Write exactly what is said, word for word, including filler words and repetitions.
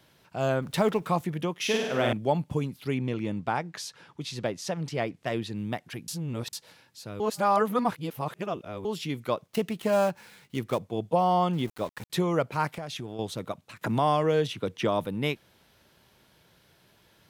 Um, total coffee production, around one point three million bags, which is about seventy-eight thousand metric tons. So, you've got Typica, you've got Bourbon, you've got Caturra Pacas, you've also got Pacamaras, you've got Java Nick.